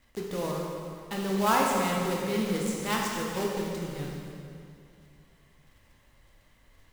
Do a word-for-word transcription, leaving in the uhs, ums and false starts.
the door, and the wise man who had been his master opened to him.